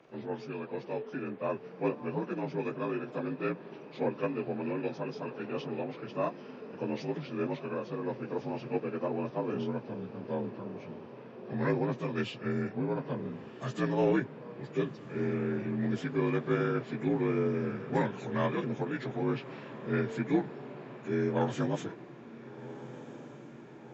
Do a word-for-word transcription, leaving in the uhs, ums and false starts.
Consorcio de Costa Occidental. Bueno, mejor que nos lo declare directamente su alcalde, Juan Manuel González, al que ya saludamos, que está con nosotros y tenemos que agradecer en los micrófonos de COPE. ¿Qué tal? Buenas tardes. Buenas tardes, encantado de estar con vosotros. Juan Manuel, buenas tardes. Eh, Muy buenas tardes. ¿Ha estrenado hoy usted eh, el municipio de Lepe Fitur, eh, bueno, la jornada de hoy, mejor dicho, jueves eh, Fitur? ¿Qué valoración hace?